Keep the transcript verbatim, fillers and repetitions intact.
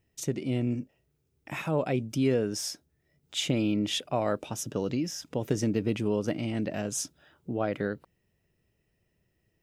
in how ideas change our possibilities, both as individuals and as wider